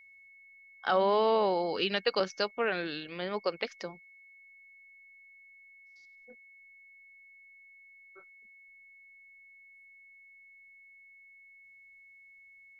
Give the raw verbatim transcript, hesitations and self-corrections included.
Oh, ¿y no te costó por el mismo contexto?